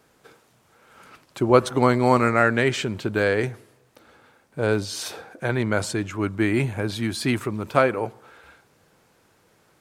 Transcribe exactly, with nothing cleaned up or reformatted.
to what's going on in our nation today, as any message would be, as you see from the title.